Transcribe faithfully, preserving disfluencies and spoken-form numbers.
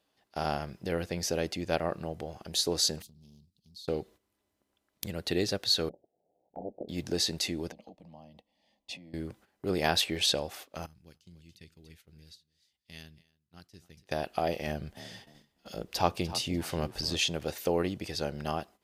Um, there are things that I do that aren't noble. I'm still a sinful man. And so, you know, today's episode, I hope that you'd listen to with an open mind to really ask yourself, um, what can you take away from this? And not to think that I am uh, talking to you from a position of authority, because I'm not.